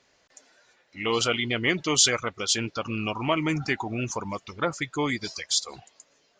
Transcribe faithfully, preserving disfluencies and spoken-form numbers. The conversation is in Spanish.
Los alineamientos se representan normalmente con un formato gráfico y de texto.